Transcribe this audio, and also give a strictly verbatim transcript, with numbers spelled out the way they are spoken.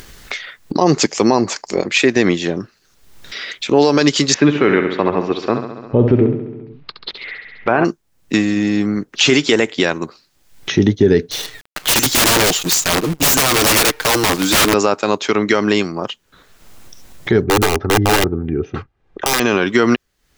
Mantıklı mantıklı. Bir şey demeyeceğim. Şimdi o zaman ben ikincisini söylüyorum sana hazırsan. Hazırım. Ben eee, çelik yelek giyerdim. Çelik yelek. Çelik yelek olsun isterdim. İzlememe gerek kalmaz. Üzerinde zaten atıyorum gömleğim var. Gömleğin altına giyerdim diyorsun. Aynen öyle. Gömleğim